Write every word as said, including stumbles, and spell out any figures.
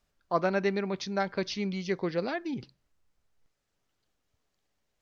Adana Demir maçından kaçayım diyecek hocalar değil.